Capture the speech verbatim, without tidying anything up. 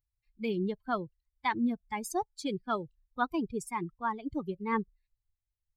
để nhập khẩu, tạm nhập, tái xuất, chuyển khẩu, quá cảnh thủy sản qua lãnh thổ Việt Nam.